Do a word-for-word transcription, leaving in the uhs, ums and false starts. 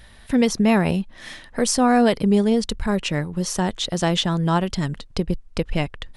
For Miss Mary, her sorrow at Emilia's departure was such as I shall not attempt to depict.